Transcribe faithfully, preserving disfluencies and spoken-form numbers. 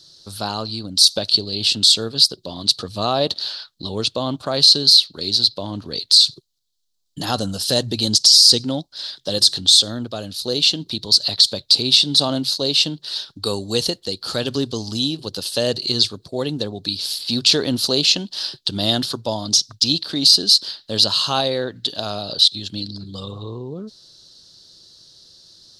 value and speculation service that bonds provide, lowers bond prices, raises bond rates. Now then, the Fed begins to signal that it's concerned about inflation. People's expectations on inflation go with it. They credibly believe what the Fed is reporting. There will be future inflation. Demand for bonds decreases. There's a higher, uh, excuse me, lower.